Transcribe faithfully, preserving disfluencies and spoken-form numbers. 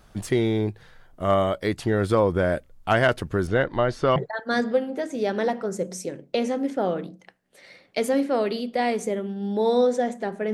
seventeen, uh, eighteen years old that I had to present myself. La más bonita se llama La Concepción. Esa es mi favorita. Esa es mi favorita, es hermosa, está frente